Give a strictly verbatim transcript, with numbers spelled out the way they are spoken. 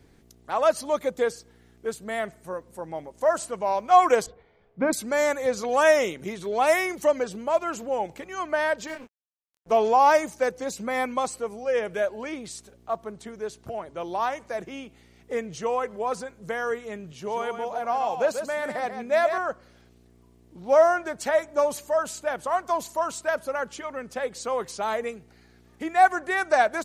Now let's look at this, this man for, for a moment. First of all, notice this man is lame. He's lame from his mother's womb. Can you imagine the life that this man must have lived, at least up until this point? The life that he enjoyed wasn't very enjoyable, enjoyable at all. all. This, this man, man had, had never learned to take those first steps. Aren't those first steps that our children take so exciting? He never did that. This